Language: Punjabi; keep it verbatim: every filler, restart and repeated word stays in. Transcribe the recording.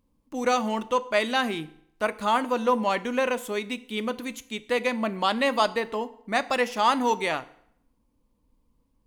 ਪੂਰਾ ਹੋਣ ਤੋਂ ਪਹਿਲਾਂ ਹੀ ਤਰਖਾਣ ਵੱਲੋਂ ਮਾਡਿਊਲਰ ਰਸੋਈ ਦੀ ਕੀਮਤ ਵਿੱਚ ਕੀਤੇ ਗਏ ਮਨਮਾਨੇ ਵਾਧੇ ਤੋਂ ਮੈਂ ਪਰੇਸ਼ਾਨ ਹੋ ਗਿਆ।